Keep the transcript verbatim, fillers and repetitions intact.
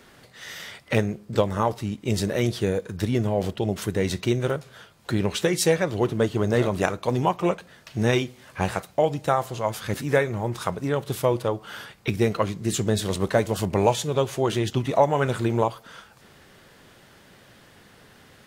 En dan haalt hij in zijn eentje drieënhalve ton op voor deze kinderen. Kun je nog steeds zeggen, dat hoort een beetje bij Nederland, ja dat kan niet makkelijk. Nee, hij gaat al die tafels af, geeft iedereen een hand, gaat met iedereen op de foto. Ik denk als je dit soort mensen wel eens bekijkt, wat voor belasting dat ook voor ze is, doet hij allemaal met een glimlach.